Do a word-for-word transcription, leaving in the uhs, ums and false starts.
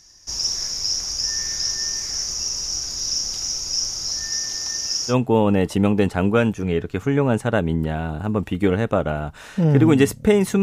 정권에 지명된 장관 중에 이렇게 훌륭한 사람 있냐 한번 비교를 해봐라. 음. 그리고 이제 스페인